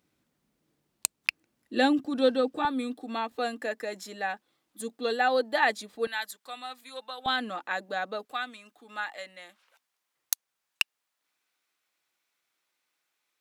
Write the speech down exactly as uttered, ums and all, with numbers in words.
Le ŋkuɖoɖo Kwame Nkrumah ƒe ŋkeke dzi la, dukplɔlawo de adzi ƒo na dukɔmeviwo be woanɔ agbe abe Kwame Nkrumah ene.